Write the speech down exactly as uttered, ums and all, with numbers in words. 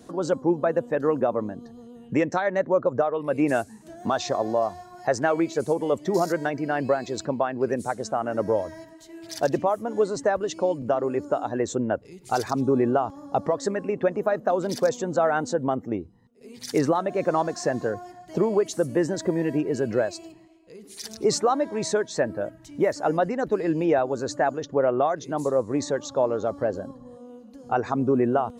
was approved by the federal government. The entire network of Darul Madina, mashallah, has now reached a total of two hundred ninety-nine branches combined within Pakistan and abroad. A department was established called Darul Ifta Ahle Sunnat. Alhamdulillah, approximately twenty-five thousand questions are answered monthly. Islamic Economic Center, through which the business community is addressed. Islamic Research Center. Yes, Al-Madinatul Ilmiya was established where a large number of research scholars are present. Alhamdulillah.